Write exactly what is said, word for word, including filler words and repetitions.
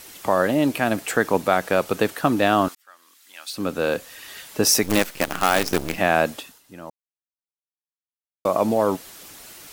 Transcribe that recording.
part and kind of trickled back up, but they've come down from, you know, some of the the significant highs that we had, you know, a more